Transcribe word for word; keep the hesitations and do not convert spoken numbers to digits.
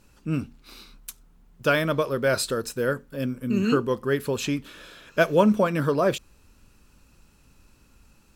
Mm. Diana Butler Bass starts there in, in mm-hmm. her book, Grateful. She, at one point in her life,